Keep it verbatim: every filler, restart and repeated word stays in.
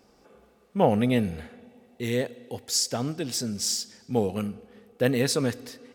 Morgenen er oppstandelsens morgen. Den er som et